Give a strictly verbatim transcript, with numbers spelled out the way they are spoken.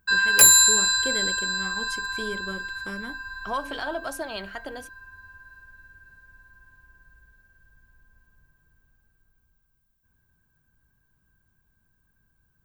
ولا حاجه اسبوع كده، لكن ما اقعدش كتير برضو، فاهمه؟ هو في الاغلب اصلا يعني حتى الناس